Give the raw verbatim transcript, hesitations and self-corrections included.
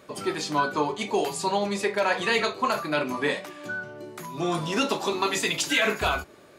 つけてしまうと以降そのお店から依頼が来なくなるので、もう二度とこんな店に来てやるか